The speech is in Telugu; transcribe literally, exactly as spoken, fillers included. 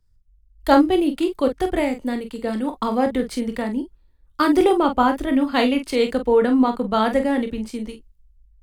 కంపెనీకి కొత్త ప్రయత్నానికి గాను అవార్డు వచ్చింది కానీ, అందులో మా పాత్రను హైలైట్ చేయకపోవడం మాకు బాధగా అనిపించింది.